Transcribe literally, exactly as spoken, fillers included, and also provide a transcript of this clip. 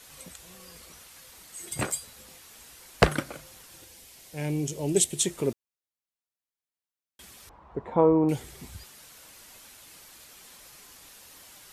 And on this particular, the cone